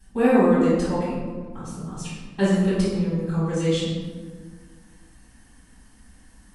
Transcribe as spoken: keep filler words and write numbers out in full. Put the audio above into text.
"Where were they talking?" asked the master, as if continuing the conversation.